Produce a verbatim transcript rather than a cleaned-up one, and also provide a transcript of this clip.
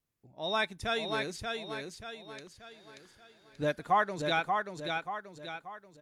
All I can tell you is that the Cardinals got Cardinals got Cardinals got Cardinals got